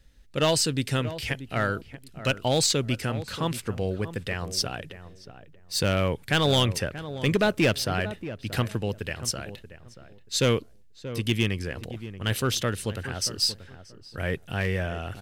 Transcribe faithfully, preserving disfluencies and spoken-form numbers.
but also become but also, ca- or, or, but also become also comfortable, become comfortable with the downside. With the downside. So, kind of long tip. Long Think about the upside, the upside, be comfortable with the downside. With the downside. So, So, to give you an example, when I first started flipping houses, right, I uh,